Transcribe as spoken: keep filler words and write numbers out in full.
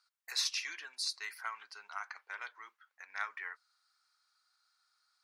As students they founded an a cappella group and now they're